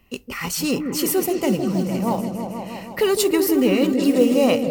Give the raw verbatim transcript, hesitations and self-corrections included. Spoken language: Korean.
이 다시 치솟았다는 건데요. 클로추 교수는 이외에